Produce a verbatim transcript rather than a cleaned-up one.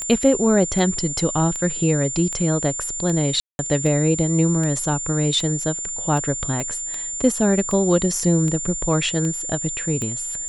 If it were attempted to offer here a detailed explanation of the varied and numerous operations of the quadruplex, this article would assume the proportions of a treatise.